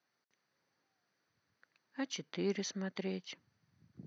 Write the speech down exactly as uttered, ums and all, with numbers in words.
а четыре смотреть